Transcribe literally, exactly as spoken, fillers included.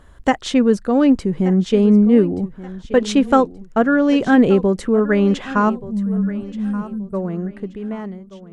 That she was going to him, Jane knew, but she felt utterly unable to arrange how going could be managed.